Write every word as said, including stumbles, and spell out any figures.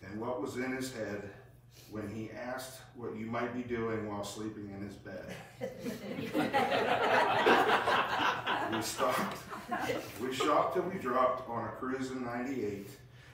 and what was in his head when he asked what you might be doing while sleeping in his bed. We stopped. We shopped till we dropped on a cruise in ninety-eight.